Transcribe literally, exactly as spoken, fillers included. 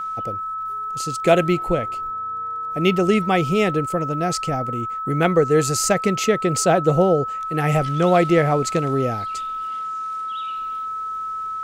happen. This has got to be quick. I need to leave my hand in front of the nest cavity. Remember, there's a second chick inside the hole, and I have no idea how it's going to react.